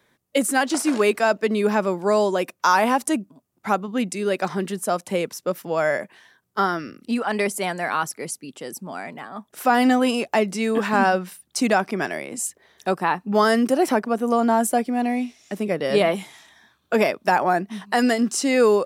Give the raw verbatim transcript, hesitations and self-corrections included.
it's not just you wake up and you have a role. Like, I have to probably do like a hundred self-tapes before. Um, you understand their Oscar speeches more now. Finally, I do have two documentaries. Okay. One, did I talk about the Lil Nas documentary? I think I did. Yeah. Okay, that one. Mm-hmm. And then two,